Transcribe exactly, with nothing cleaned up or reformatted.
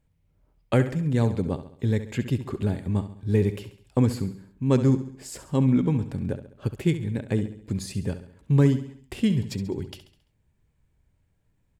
ꯑꯔꯊꯤꯡ ꯌꯥꯎꯗꯕ ꯏꯂꯦꯛꯇ꯭ꯔꯤꯛꯀꯤ ꯈꯨꯠꯂꯥꯏ ꯑꯃ ꯂꯩꯔꯛꯈꯤ ꯑꯃꯁꯨꯡ ꯃꯗꯨ ꯁꯝꯂꯨꯕ ꯃꯇꯝꯗ ꯍꯛꯊꯦꯡꯅꯅ ꯑꯩ ꯄꯨꯟꯁꯤꯗ ꯃꯩ ꯊꯤꯅ ꯆꯤꯡꯕ ꯑꯣꯏꯈꯤ꯫